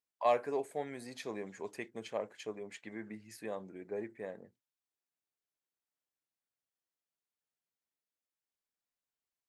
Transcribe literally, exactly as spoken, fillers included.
Arkada o fon müziği çalıyormuş, o tekno şarkı çalıyormuş gibi bir his uyandırıyor. Garip yani.